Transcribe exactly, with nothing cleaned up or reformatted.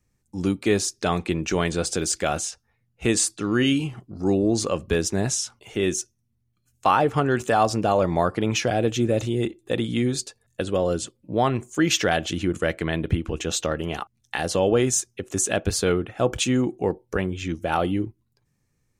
Lucas Duncan joins us to discuss his three rules of business, his five hundred thousand dollars marketing strategy that he that he used, as well as one free strategy he would recommend to people just starting out. As always, if this episode helped you or brings you value,